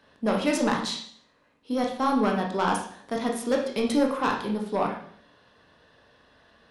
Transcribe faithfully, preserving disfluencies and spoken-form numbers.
No, here's a match. He had found one at last that had slipped into a crack in the floor.